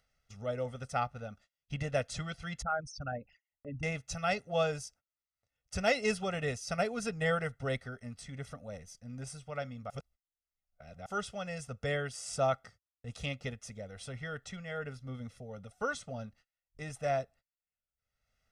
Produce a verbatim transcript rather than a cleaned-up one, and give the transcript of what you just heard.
right over the top of them. He did that two or three times tonight. And Dave, tonight was tonight is what it is. Tonight was a narrative breaker in two different ways. And this is what I mean by that. The first one is the Bears suck. They can't get it together. So here are two narratives moving forward. The first one is that